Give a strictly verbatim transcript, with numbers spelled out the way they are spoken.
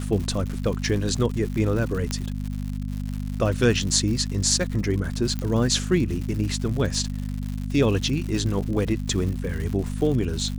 form type of doctrine has not yet been elaborated. Divergencies in secondary matters arise freely in East and West. Theology is not wedded to invariable formulas.